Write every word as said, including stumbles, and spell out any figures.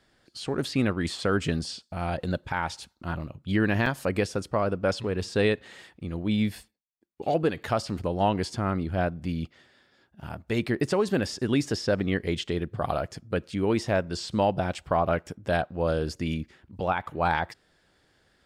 sort of seen a resurgence uh, in the past, I don't know, year and a half. I guess that's probably the best way to say it. You know, we've all been accustomed for the longest time. You had the uh, Baker. It's always been a, at least a seven-year age-dated product, but you always had the small batch product that was the black wax.